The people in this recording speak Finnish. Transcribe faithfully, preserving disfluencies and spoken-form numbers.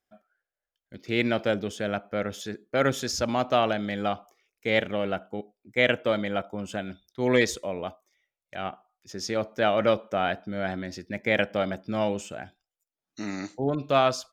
nyt hinnoiteltu siellä pörssi, pörssissä matalemmilla kerroilla, ku, kertoimilla, kun sen tulisi olla. Ja se sijoittaja odottaa, että myöhemmin sitten ne kertoimet nousee. Mm. Kun taas